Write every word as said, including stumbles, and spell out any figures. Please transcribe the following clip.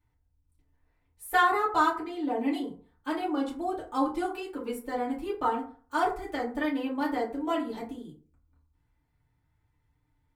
સારા પાકની લણણી અને મજબૂત ઔદ્યોગિક વિસ્તરણથી પણ અર્થતંત્રને મદદ મળી હતી.